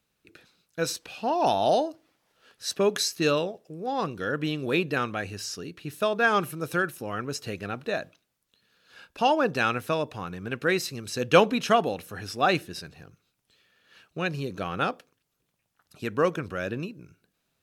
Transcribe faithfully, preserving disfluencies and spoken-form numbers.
As Paul spoke still longer, being weighed down by his sleep, he fell down from the third floor and was taken up dead. Paul went down and fell upon him, and embracing him said, "Don't be troubled, for his life is in him." When he had gone up, he had broken bread and eaten.